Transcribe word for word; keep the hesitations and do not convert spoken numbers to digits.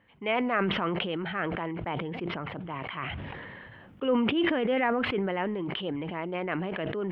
แนะนำสองเข็มห่างกัน แปดถึงสิบสอง สัปดาห์ค่ะกลุ่มที่เคยได้รับวัคซีนมาแล้วหนึ่งเข็มนะคะแนะนำให้กระตุ้น